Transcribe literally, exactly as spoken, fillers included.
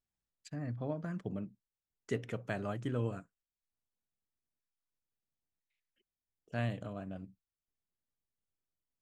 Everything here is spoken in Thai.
ใช่เพราะว่าบ้านผมมันเจ็ดกับแปดร้อยกิโลอ่ะใช่ประมาณนั้น